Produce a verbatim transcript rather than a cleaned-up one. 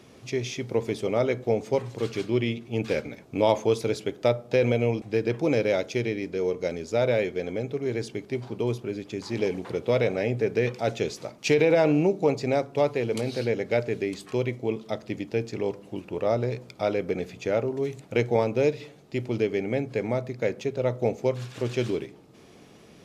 și profesionale conform procedurii interne. Nu a fost respectat termenul de depunere a cererii de organizare a evenimentului, respectiv cu douăsprezece zile lucrătoare înainte de acesta. Cererea nu conținea toate elementele legate de istoricul activităților culturale ale beneficiarului, recomandări, tipul de eveniment, tematica, et cetera, conform procedurii.